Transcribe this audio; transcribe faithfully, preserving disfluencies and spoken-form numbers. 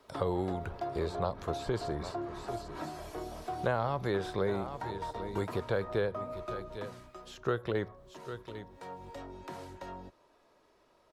Ode is not for sissies. Now, obviously, now, obviously we could take that, we could take that strictly, strictly